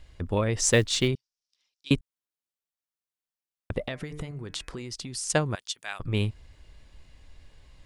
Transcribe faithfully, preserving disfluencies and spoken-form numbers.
"My boy," said she, "eat of everything which pleased you so much about me."